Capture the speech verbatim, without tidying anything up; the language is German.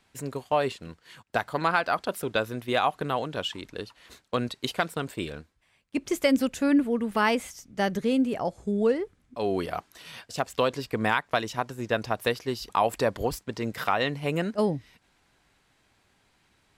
diesen Geräuschen. Da kommen wir halt auch dazu, da sind wir auch genau unterschiedlich. Und ich kann es nur empfehlen. Gibt es denn so Töne, wo du weißt, da drehen die auch hohl? Oh ja, ich habe es deutlich gemerkt, weil ich hatte sie dann tatsächlich auf der Brust mit den Krallen hängen. Oh.